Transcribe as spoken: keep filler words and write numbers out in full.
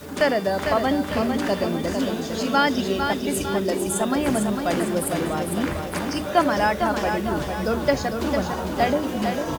ಉತ್ತರದ ಪವನ್ ಪವನ್ ಕದನದಲ್ಲಿ ಶಿವಾಜಿಗೆ ತಪ್ಪಿಸಿಕೊಳ್ಳಲು ಸಮಯವನ್ನು ಪಡೆಯುವ ಸಲುವಾಗಿ ಚಿಕ್ಕ ಮರಾಠ ಪಡೆಯು ದೊಡ್ಡ ಶತ್ರುವನ್ನು ತಡೆ